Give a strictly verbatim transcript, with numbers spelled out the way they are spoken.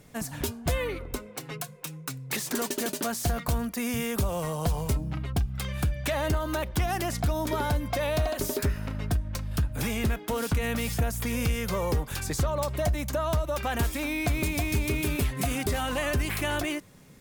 ¿Qué es lo que pasa contigo? Que no me quieres como antes. Dime por qué mi castigo, si solo te di todo para ti. Y ya le dije a mi